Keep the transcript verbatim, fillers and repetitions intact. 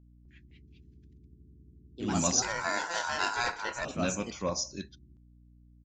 You, you must, must never trust it.